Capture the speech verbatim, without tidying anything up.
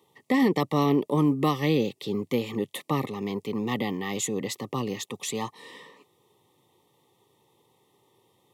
Tähän tapaan on Barrékin tehnyt parlamentin mädännäisyydestä paljastuksia,